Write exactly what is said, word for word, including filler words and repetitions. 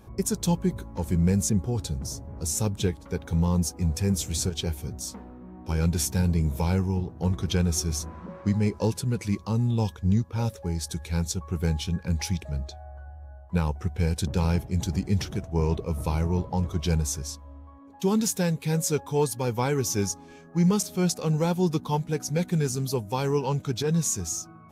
It's a topic of immense importance, a subject that commands intense research efforts. By understanding viral oncogenesis, we may ultimately unlock new pathways to cancer prevention and treatment. Now prepare to dive into the intricate world of viral oncogenesis. To understand cancer caused by viruses, we must first unravel the complex mechanisms of viral oncogenesis.